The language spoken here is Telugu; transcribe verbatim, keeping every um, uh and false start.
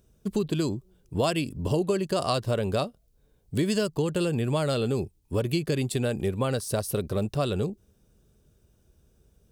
రాజపుతులు వారి భౌగోళిక ఆధారంగా వివిధ కోటల నిర్మాణాలను వర్గీకరించిన నిర్మాణ శాస్త్ర గ్రంథాలను